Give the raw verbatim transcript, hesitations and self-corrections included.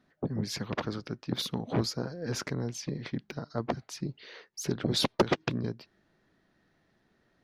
Les musiciens représentatifs sont Rosa Eskenazi, Rita Abadzi, Stelios Perpignadi.